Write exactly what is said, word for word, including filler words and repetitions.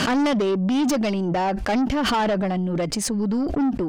ಅಲ್ಲದೆ ಬೀಜಗಳಿಂದ ಕಂಠಹಾರಗಳನ್ನು ರಚಿಸುವುದೂ ಉಂಟು.